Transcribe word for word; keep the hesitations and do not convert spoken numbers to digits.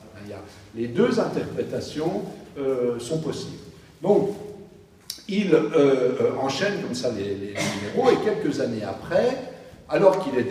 Il y a, les deux interprétations euh, sont possibles. Donc, il euh, enchaîne comme ça les, les numéros, et quelques années après, alors qu'il est